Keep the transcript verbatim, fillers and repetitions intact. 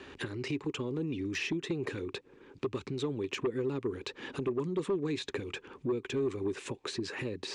and he put on a new shooting coat, the buttons on which were elaborate, and a wonderful waistcoat worked over with foxes' heads.